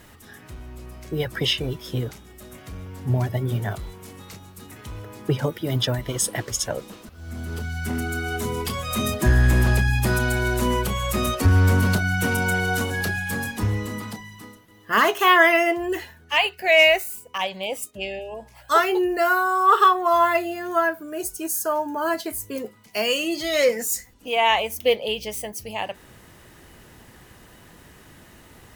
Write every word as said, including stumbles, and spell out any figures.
We appreciate you more than you know. We hope you enjoy this episode. Hi, Karen. Hi, Chris. I missed you. I know. How are you? I've missed you so much. It's been ages. Yeah, it's been ages since we had a